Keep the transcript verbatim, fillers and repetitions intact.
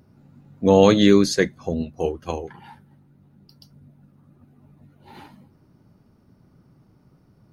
我要食紅葡萄